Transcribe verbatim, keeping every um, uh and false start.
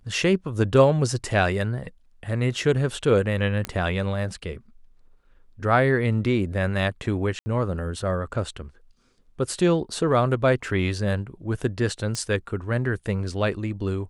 The shape of the dome was Italian, and it should have stood in an Italian landscape. Drier indeed than that to which northerners are accustomed, but still surrounded by trees and with a distance that could render things lightly blue